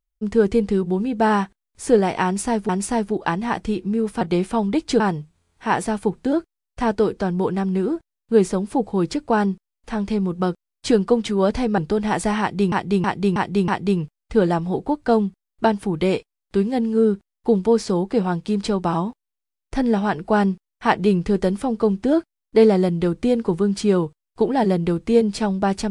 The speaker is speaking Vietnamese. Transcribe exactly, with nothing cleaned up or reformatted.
Thừa Thiên thứ bốn mươi ba, sửa lại án sai vụ án sai vụ án hạ thị mưu phạt đế phong đích trưởng bản, hạ gia phục tước, tha tội toàn bộ nam nữ, người sống phục hồi chức quan, thăng thêm một bậc. Trưởng công chúa thay bản tôn hạ gia hạ đình hạ đình hạ đình hạ đình hạ đình, thừa làm hộ quốc công, ban phủ đệ, túi ngân ngư, cùng vô số kể hoàng kim châu báu. Thân là hoạn quan, hạ đình thừa tấn phong công tước, đây là lần đầu tiên của vương triều, cũng là lần đầu tiên trong ba trăm